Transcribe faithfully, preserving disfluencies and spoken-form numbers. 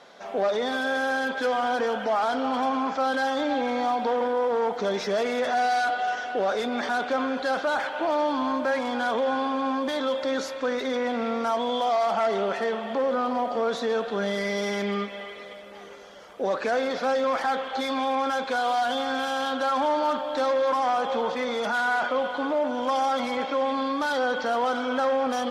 وإن تعرض عنهم فلن يضروك شيئا وإن حكمت فاحكم بينهم بالقسط إن الله يحب المقسطين وكيف يحكمونك وعندهم التوراة فيها حكم الله ثم يتولون